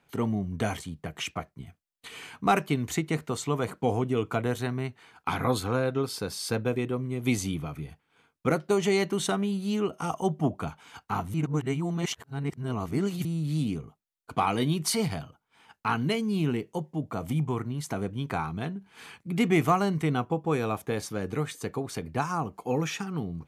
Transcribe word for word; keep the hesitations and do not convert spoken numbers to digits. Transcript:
strom daří tak špatně. Martin při těchto slovech pohodil kadeřemi a rozhlédl se sebevědomně vyzývavě. Protože je tu samý jíl a opuka a výrodejú meškany nelavil jíl k pálení cihel. A není-li opuka výborný stavební kámen? Kdyby Valentina popojela v té své drožce kousek dál k Olšanům,